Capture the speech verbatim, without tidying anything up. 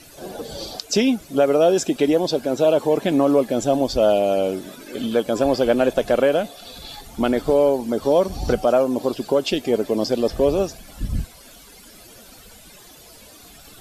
Sí, la verdad es que queríamos alcanzar a Jorge, no lo alcanzamos a, le alcanzamos a ganar esta carrera. Manejó mejor, prepararon mejor su coche, hay que reconocer las cosas.